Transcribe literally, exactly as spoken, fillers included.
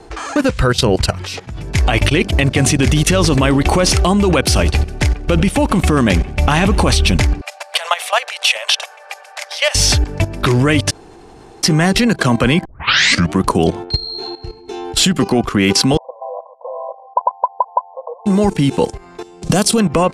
with a personal touch. I click and can see the details of my request on the website. But before confirming, I have a question. Can my flight be changed? Yes! Great! Imagine a company Supercool. Supercool creates more more people. That's when Bob